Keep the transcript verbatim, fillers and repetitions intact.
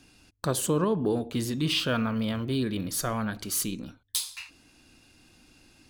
Kasorobo ukizidisha na mia mbili ni sawa na tisini.